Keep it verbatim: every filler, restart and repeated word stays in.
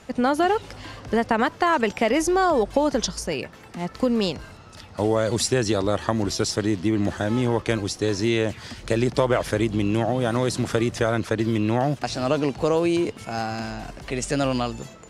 نظرك بتتمتع بالكاريزما وقوة الشخصية، هتكون مين؟ هو أستاذي الله يرحمه الأستاذ فريد الديب المحامي، هو كان أستاذي، كان ليه طابع فريد من نوعه، يعني هو اسمه فريد فعلا، فريد من نوعه. عشان راجل كروي فكريستيانو رونالدو.